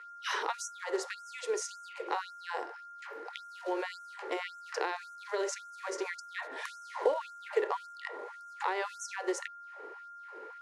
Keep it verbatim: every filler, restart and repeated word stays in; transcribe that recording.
I'm sorry, there's been a huge mistake. Uh, uh, you're a woman, and um, you really seem to be wasting your time. Or you could own it. I always had this